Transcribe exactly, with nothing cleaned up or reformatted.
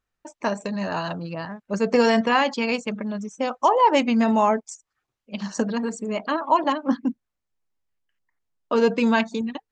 Estás en edad, amiga. O sea, te digo, de entrada llega y siempre nos dice, hola, baby, mi amor. Y nosotras así de, ah, hola. O sea, ¿te imaginas?